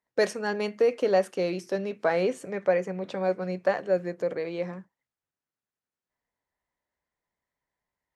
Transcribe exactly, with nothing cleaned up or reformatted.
Personalmente, que las que he visto en mi país, me parece mucho más bonita las de Torrevieja.